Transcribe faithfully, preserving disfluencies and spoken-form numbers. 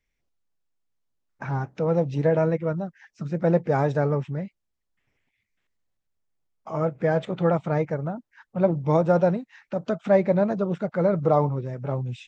हाँ तो मतलब जीरा डालने के बाद ना सबसे पहले प्याज डालो उसमें, और प्याज को थोड़ा फ्राई करना, मतलब बहुत ज्यादा नहीं, तब तक फ्राई करना ना जब उसका कलर ब्राउन हो जाए, ब्राउनिश।